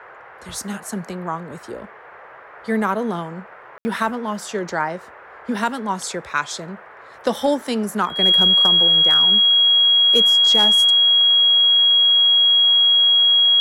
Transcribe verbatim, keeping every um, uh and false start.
there's not something wrong with you. You're not alone. You haven't lost your drive. You haven't lost your passion. The whole thing's not going to come crumbling down. It's just